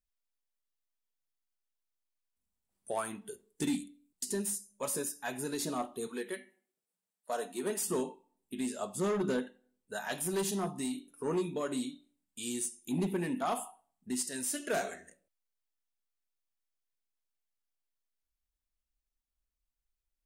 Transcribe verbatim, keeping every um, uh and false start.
Point three. Distance versus acceleration are tabulated. For a given slope, it is observed that the acceleration of the rolling body is independent of distance travelled.